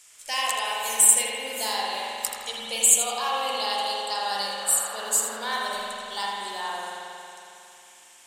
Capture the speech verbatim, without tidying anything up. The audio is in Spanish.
Estaba en secundaria, empezó a bailar en cabarets, pero su madre la cuidaba.